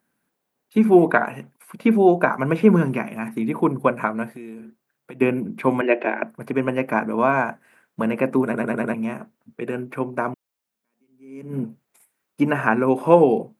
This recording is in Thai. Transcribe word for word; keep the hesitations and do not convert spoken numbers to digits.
ที่ฟูกะ ที่ฟูกะมันไม่ใช่เมืองใหญ่นะ สิ่งที่คุณควรทำนะคือไปเดินชมบรรยากาศ มันจะเป็นบรรยากาศแบบว่าเหมือนในการ์ตูน อย่างเงี้ย ไปเดินชมตาม เย็น ๆ กินอาหาร โลคัล